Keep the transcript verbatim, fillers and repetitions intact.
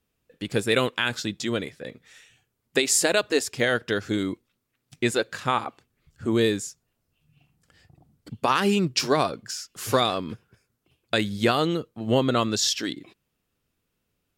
because they don't actually do anything. They set up this character who is a cop who is buying drugs from a young woman on the street.